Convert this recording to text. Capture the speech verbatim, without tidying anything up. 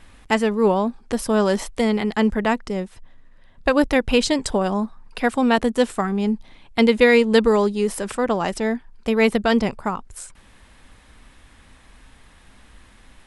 As a rule, the soil is thin and unproductive, but with their patient toil, careful methods of farming, and a very liberal use of fertilizer, they raise abundant crops.